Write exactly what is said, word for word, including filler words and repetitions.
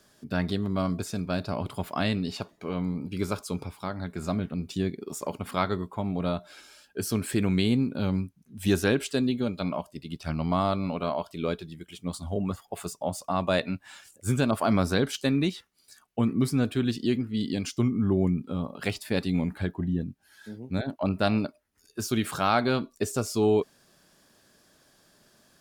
Dann gehen wir mal ein bisschen weiter auch drauf ein. Ich habe, ähm, wie gesagt, so ein paar Fragen halt gesammelt und hier ist auch eine Frage gekommen oder ist so ein Phänomen, ähm, wir Selbstständige und dann auch die digitalen Nomaden oder auch die Leute, die wirklich nur aus dem Homeoffice ausarbeiten, sind dann auf einmal selbstständig und müssen natürlich irgendwie ihren Stundenlohn äh, rechtfertigen und kalkulieren. Mhm. Ne? Und dann ist so die Frage, ist das so